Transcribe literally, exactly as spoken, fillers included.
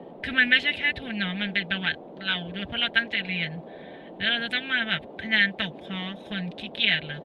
คือมันไม่ใช่แค่ทุนเนาะมันเป็นประวัติเราด้วยเพราะเราตั้งใจเรียนแล้วเราจะต้องมาแบบคะแนนตกเพราะคนขี้เกียจหรือ